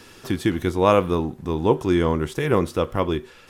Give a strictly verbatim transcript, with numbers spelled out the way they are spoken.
too, too, because a lot of the the locally owned or state-owned stuff probably